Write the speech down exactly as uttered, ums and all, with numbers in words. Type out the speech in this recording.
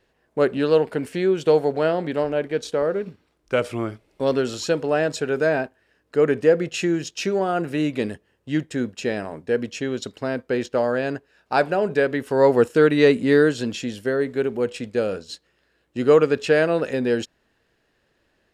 What, you're a little confused, overwhelmed? You don't know how to get started? Definitely. Well, there's a simple answer to that. Go to Debbie Chew's Chew On Vegan YouTube channel. Debbie Chew is a plant-based R N. I've known Debbie for over thirty-eight years, and she's very good at what she does. You go to the channel, and there's